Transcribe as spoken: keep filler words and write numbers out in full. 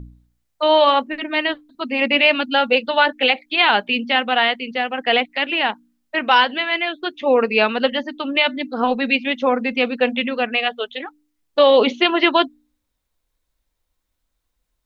तो अ, फिर मैंने उसको धीरे धीरे मतलब एक दो बार कलेक्ट किया, तीन चार बार आया, तीन चार बार कलेक्ट कर लिया। फिर बाद में मैंने उसको छोड़ दिया, मतलब जैसे तुमने अपनी हॉबी बीच में छोड़ दी थी, अभी कंटिन्यू करने का सोच रहे हो, तो इससे मुझे बहुत